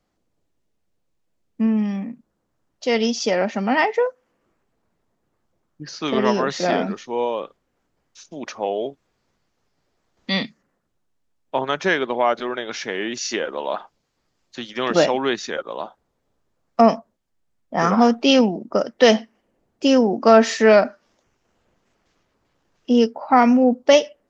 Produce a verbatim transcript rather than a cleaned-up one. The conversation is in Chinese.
嗯，这里写了什么来着？第四个上这里有个，面写着说复仇。嗯，哦，那这个的话就是那个谁写的了，这一定是肖对，瑞写的了，嗯，然后对吧？第五个，对，第五个是一块墓碑，